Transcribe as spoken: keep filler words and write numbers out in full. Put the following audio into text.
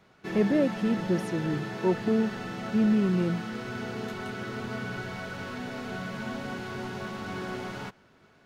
Ebee ka ị dosiri okpu imi imi m?